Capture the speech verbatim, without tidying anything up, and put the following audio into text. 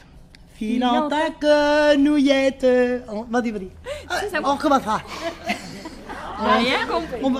Filant un quenouillette. Vas-y, vas-y. On recommence. J'ai rien compris.